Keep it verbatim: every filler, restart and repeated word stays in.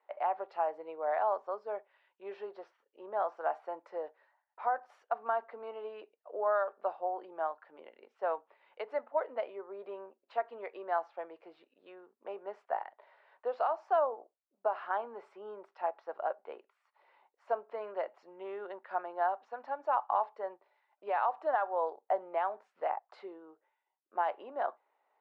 advertise anywhere else. Those are usually just emails that I send to parts of my community or the whole email community. So it's important that you're reading, checking your email stream because you, you may miss that. There's also behind the scenes types of updates, something that's new and coming up. Sometimes I'll often, yeah, often I will announce that to my email.